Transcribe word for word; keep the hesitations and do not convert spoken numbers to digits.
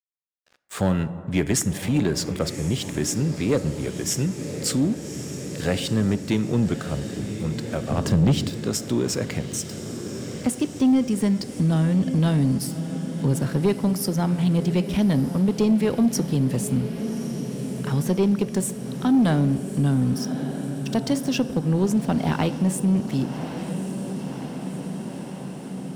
Von wir wissen vieles und was wir nicht wissen, werden wir wissen, zu rechne mit dem Unbekannten und erwarte nicht, dass du es erkennst. Es gibt Dinge, die sind Known Knowns, Ursache-Wirkungszusammenhänge, die wir kennen und mit denen wir umzugehen wissen. Außerdem gibt es Unknown Knowns, statistische Prognosen von Ereignissen wie